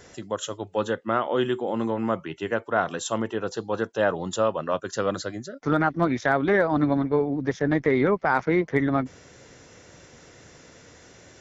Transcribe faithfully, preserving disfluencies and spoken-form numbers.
आर्थिक वर्षको बजेटमा अहिलेको अनुगमनमा भेटिएका कुराहरूलाई समेटेर चाहिँ बजेट तयार हुन्छ भनेर अपेक्षा गर्न सकिन्छ? तुलनात्मक हिसाबले अनुगमनको उद्देश्य नै त्यही हो, आफै फिल्डमा